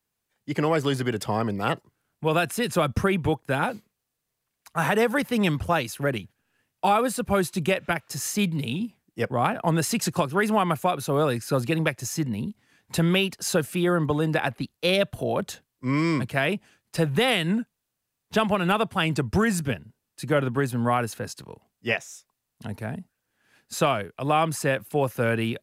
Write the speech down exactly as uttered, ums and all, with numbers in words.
You can always lose a bit of time in that. Well, that's it. So I pre-booked that. I had everything in place ready. I was supposed to get back to Sydney, yep. right, on the six o'clock. The reason why my flight was so early is because I was getting back to Sydney to meet Sophia and Belinda at the airport, mm. okay, to then jump on another plane to Brisbane to go to the Brisbane Writers Festival. Yes. Okay. So alarm set, four thirty.